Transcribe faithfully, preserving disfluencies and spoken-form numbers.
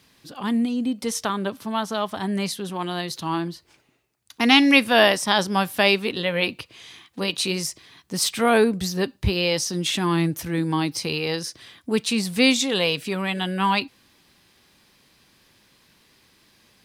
I needed to stand up for myself, and this was one of those times. And Henry Verse has my favourite lyric, which is the strobes that pierce and shine through my tears, which is visually, if you're in a night